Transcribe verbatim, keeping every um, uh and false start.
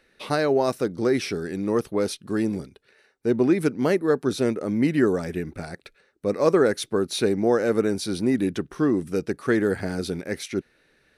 Hiawatha Glacier in northwest Greenland. They believe it might represent a meteorite impact, but other experts say more evidence is needed to prove that the crater has an extra